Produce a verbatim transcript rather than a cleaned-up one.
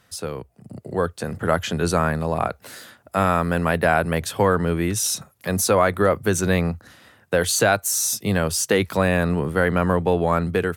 so worked in production design a lot. Um, and my dad makes horror movies. And so I grew up visiting their sets, you know, Stakeland, a very memorable one, Bitter